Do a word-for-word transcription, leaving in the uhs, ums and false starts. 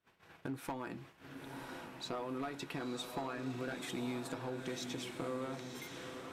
and fine. So on the later cameras, fine would actually use the whole disc just for uh,